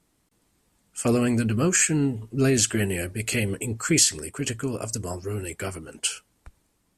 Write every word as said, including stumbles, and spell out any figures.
Following the demotion, Blaise Grenier became increasingly critical of the Mulroney government.